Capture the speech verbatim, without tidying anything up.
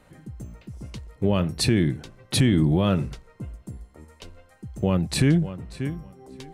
One, two, two, one. One, two, one, two.